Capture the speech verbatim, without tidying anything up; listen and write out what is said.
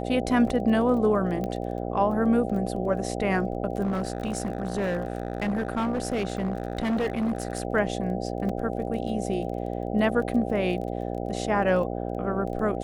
She attempted no allurement. All her movements wore the stamp of the most decent reserve, and her conversation, tender in its expressions and perfectly easy, never conveyed the shadow of a reproach